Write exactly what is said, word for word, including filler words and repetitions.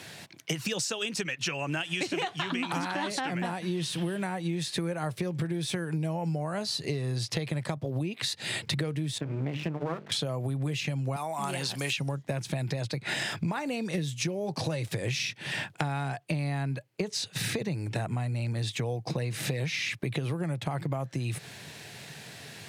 It feels so intimate, Joel. I'm not used to you being this close I, to I'm me. Not used to, we're not used to it. Our field producer, Noah Morris, is taking a couple weeks to go do some mission work. So we wish him well on yes. his mission work. That's fantastic. My name is Joel Clayfish, uh, and it's fitting that my name is Joel Clayfish because we're going to talk about the